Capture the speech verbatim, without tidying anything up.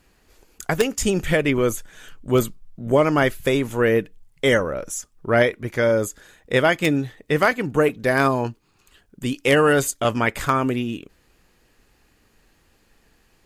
I think Team Petty was was one of my favorite eras, right? Because if I can if I can break down the eras of my comedy